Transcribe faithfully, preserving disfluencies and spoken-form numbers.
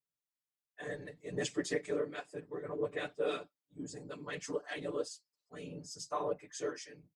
And in this particular method, we're going to look at the using the mitral annulus plane systolic exertion